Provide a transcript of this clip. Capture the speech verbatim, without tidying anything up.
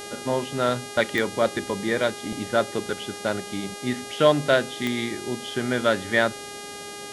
można takie opłaty pobierać i, i za to te przystanki i sprzątać i utrzymywać wiatr.